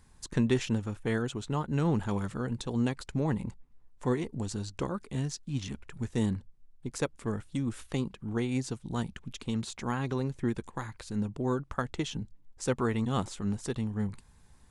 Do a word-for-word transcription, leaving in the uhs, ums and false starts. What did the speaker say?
Its condition of affairs was not known, however, until next morning, for it was as dark as Egypt within, except for a few faint rays of light which came straggling through the cracks in the board partition separating us from the sitting room.